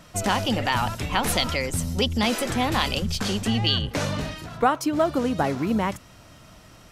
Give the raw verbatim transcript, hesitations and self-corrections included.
Talking about House Centers, weeknights at ten on H G T V. Brought to you locally by RE/MAX.